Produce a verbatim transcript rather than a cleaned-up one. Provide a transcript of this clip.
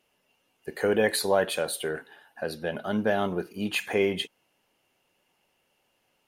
The Codex Leicester has been unbound with each page